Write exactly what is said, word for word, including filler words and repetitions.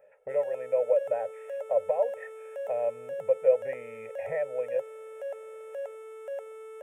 We don't really know what that's about, um, but they'll be handling it